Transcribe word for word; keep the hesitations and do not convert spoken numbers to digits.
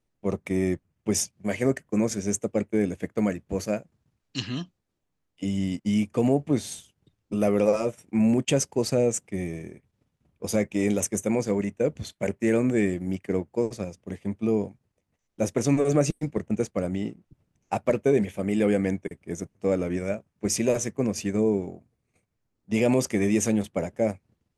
porque pues imagino que conoces esta parte del efecto mariposa Ujú. y, y cómo pues la verdad muchas cosas que, o sea, que en las que estamos ahorita pues partieron de micro cosas. Por ejemplo, las personas más importantes para mí, aparte de mi familia obviamente, que es de toda la vida, pues sí las he conocido digamos que de diez años para acá.